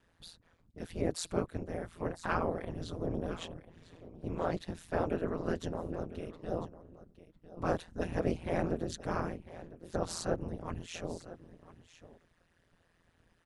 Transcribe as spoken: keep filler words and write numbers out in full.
If he had spoken there for an hour in his illumination, he might have founded a religion on Ludgate Hill. But the heavy hand of his guide fell suddenly on his shoulder.